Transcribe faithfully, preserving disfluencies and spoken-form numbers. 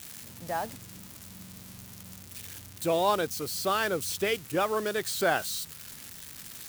Doug? Dawn, it's a sign of state government excess.